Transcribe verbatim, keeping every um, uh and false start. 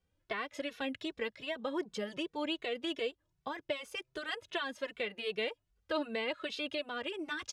tax refund की प्रक्रिया बहुत जल्दी पूरी कर दी गई और पैसे तुरंत ट्रांसफर कर दिए गए तो मैं खुशी के मारे नाच